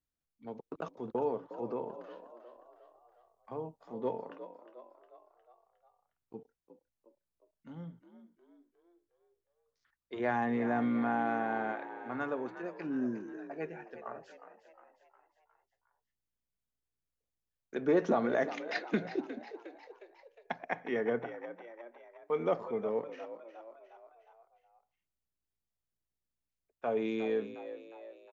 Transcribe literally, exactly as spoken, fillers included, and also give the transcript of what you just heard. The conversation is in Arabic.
ما بقول لك خضار خضار. اه خضار. مم. يعني لما، ما انا لو قلت لك الحاجه دي هتبقى عارفها. بيطلع من الاكل. يا جدع، بقول لك خضار. طيب